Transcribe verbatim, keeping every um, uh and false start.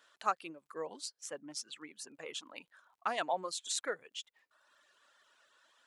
Talking of girls, said Missus Reeves impatiently, I am almost discouraged.